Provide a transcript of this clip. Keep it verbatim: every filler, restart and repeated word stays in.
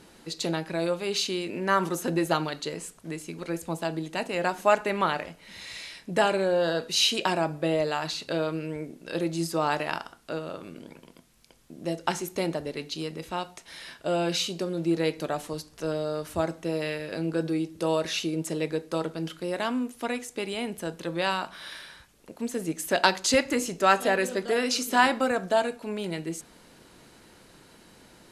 Scena Craiovei și n-am vrut să dezamăgesc. Desigur, responsabilitatea era foarte mare. Dar uh, și Arabela, și, um, regizoarea, um, de, asistenta de regie, de fapt, uh, și domnul director a fost uh, foarte îngăduitor și înțelegător, pentru că eram fără experiență, trebuia, cum să zic, să accepte situația respectivă și să aibă răbdare cu mine.